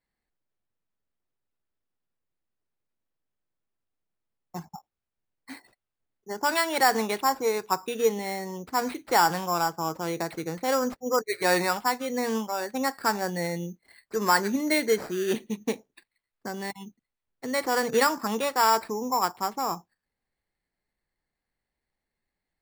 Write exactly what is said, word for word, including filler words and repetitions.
네, 성향이라는 게 사실 바뀌기는 참 쉽지 않은 거라서 저희가 지금 새로운 친구를 열 명 사귀는 걸 생각하면은 좀 많이 힘들듯이 저는 근데 저는 이런 관계가 좋은 것 같아서